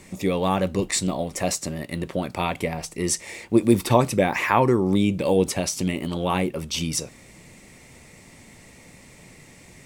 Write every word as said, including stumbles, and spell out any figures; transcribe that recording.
through a lot of books in the Old Testament in the Point Podcast is we, we've talked about how to read the Old Testament in the light of Jesus.